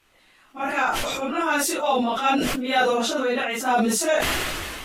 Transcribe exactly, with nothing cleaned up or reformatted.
marka xubnahaasi oo maqan miyaa doorashada way dhacaysaa mise